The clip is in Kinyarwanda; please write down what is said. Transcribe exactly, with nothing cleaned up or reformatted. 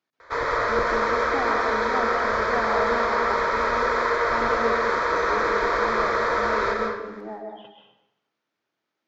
Ntekereza ko abakinnyi bacu bazaba ari abagabo kandi biteguye urugamba rukomeye ruri imbere yacu